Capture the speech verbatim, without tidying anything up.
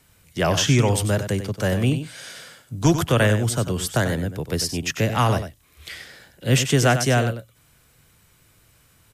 ďalší rozmer tejto témy, ku ktorému sa dostaneme po pesničke, ale ešte zatiaľ